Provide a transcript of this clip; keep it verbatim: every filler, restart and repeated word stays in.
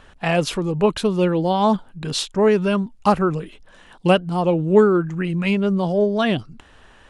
As for the books of their law, destroy them utterly. Let not a word remain in the whole land.